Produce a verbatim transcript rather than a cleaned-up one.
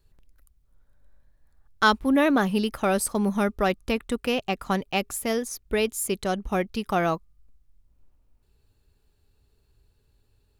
আপোনাৰ মাহিলী খৰচসমূহৰ প্ৰত্যেকটোকে এখন এক্সেল স্প্ৰেডশ্বীটত ভৰ্তি কৰক।